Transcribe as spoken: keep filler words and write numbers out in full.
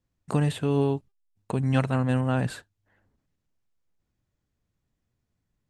Con eso, con Jordan al menos una vez.